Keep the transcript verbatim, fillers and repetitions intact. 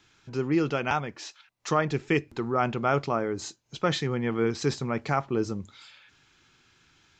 The real dynamics, trying to fit the random outliers, especially when you have a system like capitalism,